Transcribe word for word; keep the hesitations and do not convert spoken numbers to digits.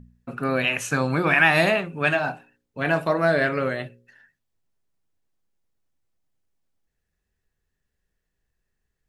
Loco, eso, muy buena, ¿eh? Buena, buena forma de verlo, güey.